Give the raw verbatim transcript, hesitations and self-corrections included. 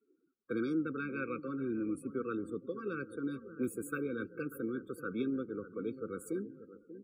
tremenda plaga de ratones en el municipio realizó todas las acciones necesarias al alcance nuestro, sabiendo que los colegios recién